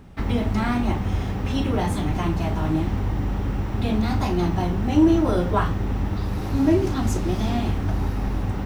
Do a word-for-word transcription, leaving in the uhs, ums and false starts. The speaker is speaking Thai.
เดือนหน้าเนี่ยพี่ดูแลสถานการณ์แกตอนเนี้ยเดือนหน้าแต่งงานไปไม่ไม่เวิร์กว่ะไม่มีความสุขแน่ๆ